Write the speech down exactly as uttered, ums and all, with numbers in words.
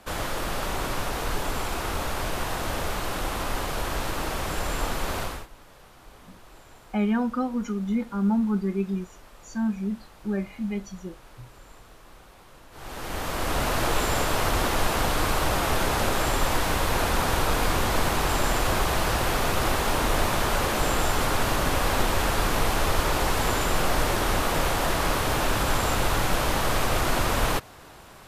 Elle est encore aujourd'hui un membre de l'église Saint-Jude où elle fut baptisée.